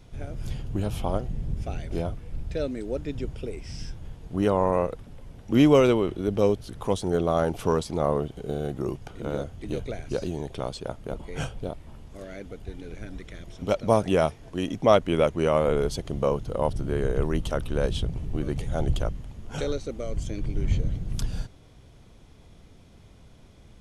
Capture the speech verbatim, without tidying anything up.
Have? We have five. Five? Yeah. Tell me, what did you place? We are... We were the, the boat crossing the line first in our uh, group. In, uh, your, in yeah, your class? Yeah, in the class, yeah. yeah. Okay. yeah. All right, but then the handicaps and but, stuff But like yeah, we, it might be that we are the second boat after the uh, recalculation with okay. the handicap. Tell us about Saint Lucia.